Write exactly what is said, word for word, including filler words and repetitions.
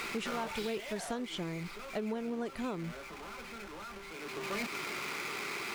We shall have to wait for sunshine. And when will it come?